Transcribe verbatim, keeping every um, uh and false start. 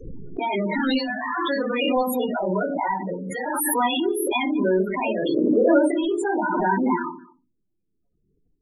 And coming up after the break, we'll take a look at the Dust Flames and Blue Coyotes. You're listening to Wild On Now.